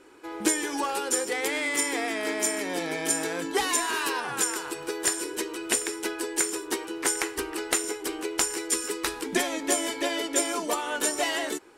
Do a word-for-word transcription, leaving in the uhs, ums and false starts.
Do you wanna dance? Yeah! Do, do, do, do you wanna dance?